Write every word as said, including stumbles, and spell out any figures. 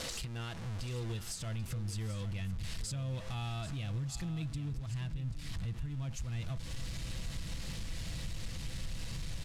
cannot deal with starting from zero again. So uh, yeah, we're just gonna make do with what happened. I pretty much when I up